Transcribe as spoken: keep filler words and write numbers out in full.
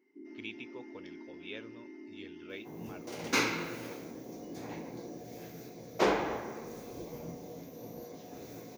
crítico con el gobierno y el rey marroquí.